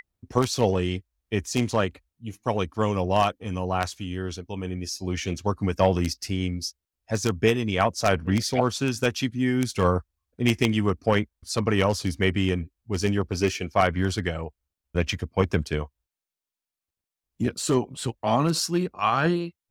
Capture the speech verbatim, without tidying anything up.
personally, it seems like you've probably grown a lot in the last few years implementing these solutions, working with all these teams. Has there been any outside resources that you've used or anything you would point somebody else who's maybe in, was in your position five years ago that you could point them to? Yeah. So, so honestly, I,